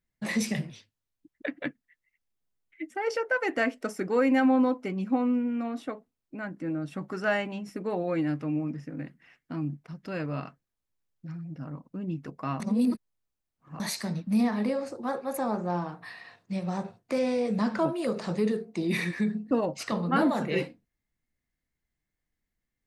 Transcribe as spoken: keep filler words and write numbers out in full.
確かに。最初食べた人すごいなものって日本の食、なんていうの、食材にすごい多いなと思うんですよね。うん、例えば、なんだろう、ウニとか。ね、は確かにね、あれをわ、わざわざ、ね、割って中そう、身を食べるっていう、しかも生マウスで、で。